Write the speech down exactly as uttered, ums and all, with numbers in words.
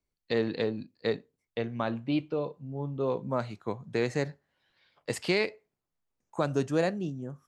El, el, el, el maldito mundo mágico. Debe ser. Es que cuando yo era niño,